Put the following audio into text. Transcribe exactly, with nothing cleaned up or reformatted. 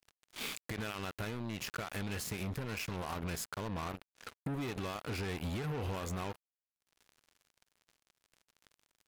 Generálna tajomníčka Amnesty International Agnes Callamard uviedla, že jeho hlas na